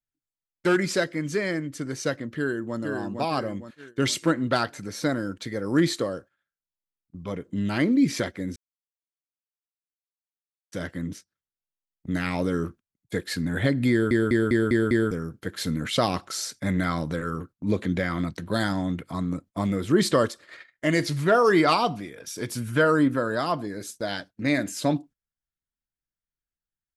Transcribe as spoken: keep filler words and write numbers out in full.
thirty seconds into the second period, when they're on bottom, they're sprinting back to the center to get a restart. But at ninety seconds, seconds, now they're fixing their headgear, they're fixing their socks, and now they're looking down at the ground on the on those restarts. And it's very obvious. It's very, very obvious that, man, some